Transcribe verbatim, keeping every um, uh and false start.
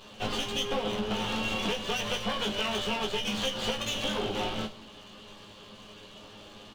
sixty-four. Inside the corner, now as low as eighty-six seventy-two.